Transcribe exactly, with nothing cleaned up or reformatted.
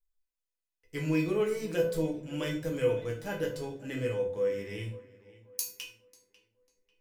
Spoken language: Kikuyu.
Imwe igũrũ rĩa ithatũ maita mĩrongo ĩtandatũ nĩ mĩrongo ĩrĩ.